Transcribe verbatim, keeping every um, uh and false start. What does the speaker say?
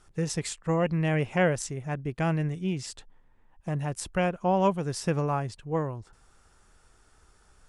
This extraordinary heresy had begun in the East, and had spread all over the civilized world.